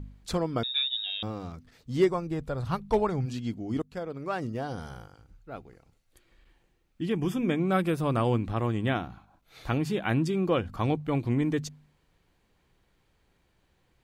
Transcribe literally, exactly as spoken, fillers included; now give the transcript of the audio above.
처럼 만 아, 이해관계에 따라서 한꺼번에 움직이고 이렇게 하려는 거 아니냐라고요. 이게 무슨 맥락에서 나온 발언이냐? 당시 안진걸 광우병 국민대책